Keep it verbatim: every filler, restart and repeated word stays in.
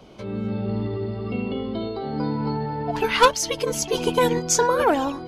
Perhaps we can speak again tomorrow.